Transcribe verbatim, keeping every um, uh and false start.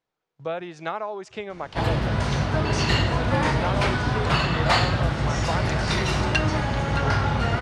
but he's not always king of my calendar. He's not always king of my finances.